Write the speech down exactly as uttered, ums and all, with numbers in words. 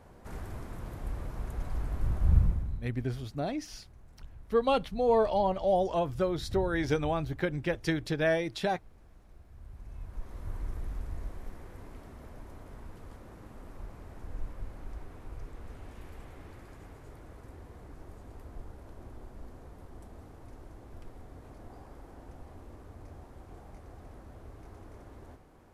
Maybe this was nice. For much more on all of those stories and the ones we couldn't get to today, check